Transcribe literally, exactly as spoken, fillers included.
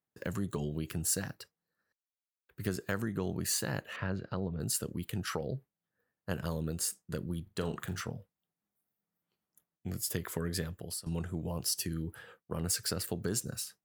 every goal we can set. Because every goal we set has elements that we control and elements that we don't control. Let's take, for example, someone who wants to run a successful business.